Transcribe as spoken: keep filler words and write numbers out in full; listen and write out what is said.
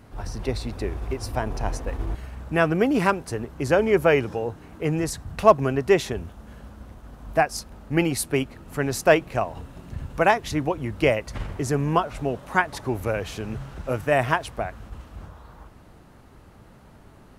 I suggest you do. It's fantastic. Now, the Mini Hampton is only available in this Clubman edition. That's mini speak for an estate car. But actually what you get is a much more practical version of their hatchback.